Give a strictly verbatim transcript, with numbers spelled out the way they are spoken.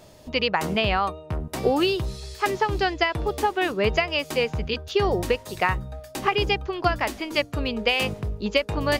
들이 많네요. 오 위 삼성전자 포터블 외장 에스에스디 티오 오백 기가 파리 제품과 같은 제품인데 이 제품은